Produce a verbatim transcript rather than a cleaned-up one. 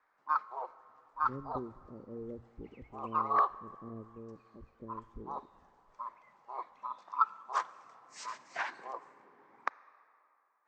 Members are elected at large and are known as councillors.